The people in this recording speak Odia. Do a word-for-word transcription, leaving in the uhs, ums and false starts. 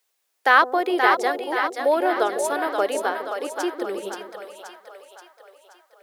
ତାପରି ରାଜାଙ୍କୁ ମୋର ଦଂଶନ କରିବା ଉଚିତ ନୁହେଁ।